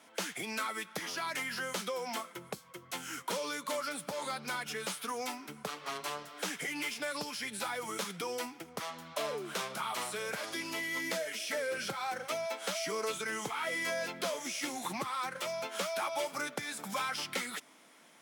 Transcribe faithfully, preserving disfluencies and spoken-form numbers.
І навіть тиша ріже вдома, коли кожен спогад наче струм, і ніч не глушить зайвих дум, та всередині є ще жар, що розриває товщу хмар. Та попри тиск важких